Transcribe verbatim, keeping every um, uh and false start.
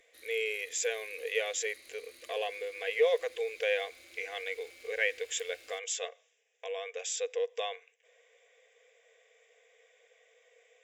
Niin, se on, ja sitten alan myymään joogatunteja ihan niinku yritykselle kanssa. Alan tässä tota...